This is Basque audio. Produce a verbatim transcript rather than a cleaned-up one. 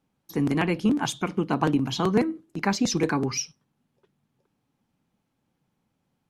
Ikasten denarekin aspertuta baldin bazaude, ikasi zure kabuz.